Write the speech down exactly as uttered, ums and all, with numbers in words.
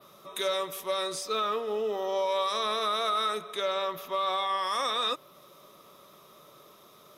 فسواك فعدل